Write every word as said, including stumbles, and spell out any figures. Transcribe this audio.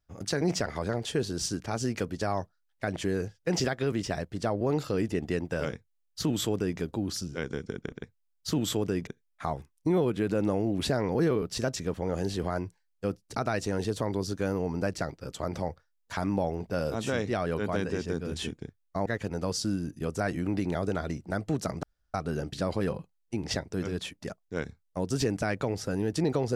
这样一讲好像确实是，它是一个比较感觉跟其他歌比起来比较温和一点点的诉说的一个故事。对对对对对，诉说的一个好，因为我觉得农舞像我有其他几个朋友很喜欢，有阿达以前有一些创作是跟我们在讲的传统砍蒙的曲调有关的一些歌曲，然后应该可能都是有在云林，然后在哪里南部长大的人比较会有印象对这个曲调。对，我之前在共生，因为今年共生